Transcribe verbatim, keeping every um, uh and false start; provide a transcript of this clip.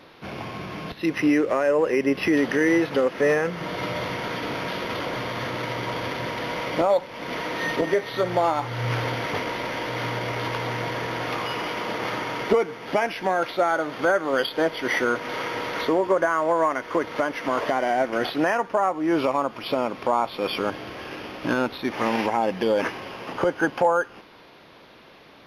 C P U idle, eighty-two degrees, no fan. Well, we'll get some uh, good benchmarks out of Everest, that's for sure. So we'll go down, we'll run a quick benchmark out of Everest, and that'll probably use one hundred percent of the processor. And let's see if I remember how to do it. Quick report.